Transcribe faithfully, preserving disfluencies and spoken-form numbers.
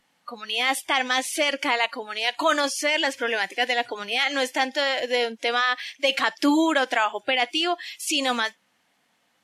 comunidad, estar más cerca de la comunidad, conocer las problemáticas de la comunidad. No es tanto de, de un tema de captura o trabajo operativo, sino más